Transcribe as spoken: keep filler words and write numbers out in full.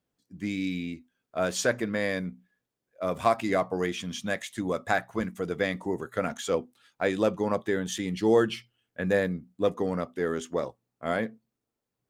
the uh, second man of hockey operations next to uh, Pat Quinn for the Vancouver Canucks. So I love going up there and seeing George, and then love going up there as well. All right.